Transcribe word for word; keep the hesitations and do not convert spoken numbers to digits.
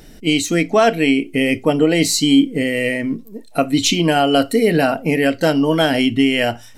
I suoi quadri, eh, quando lei si eh, avvicina alla tela, in realtà non ha idea